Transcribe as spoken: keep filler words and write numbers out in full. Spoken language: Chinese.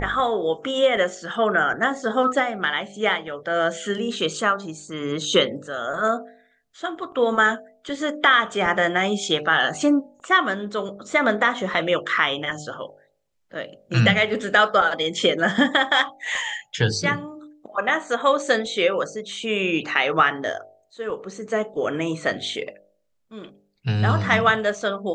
然后我毕业的时候呢，那时候在马来西亚有的私立学校其实选择算不多吗？就是大家的那一些吧。现厦门中厦门大学还没有开那时候，对你大概就知道多少年前了。确实，像我那时候升学，我是去台湾的，所以我不是在国内升学。嗯，然后台湾的生活